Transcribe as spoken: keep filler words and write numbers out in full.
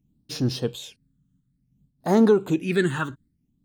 relationships. Anger could even have